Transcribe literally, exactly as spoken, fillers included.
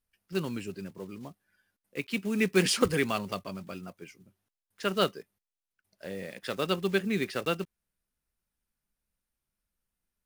Δεν νομίζω ότι είναι πρόβλημα. Εκεί που είναι οι περισσότεροι μάλλον θα πάμε πάλι να παίζουμε. Εξαρτάται. Ε, εξαρτάται από το παιχνίδι, εξαρτάται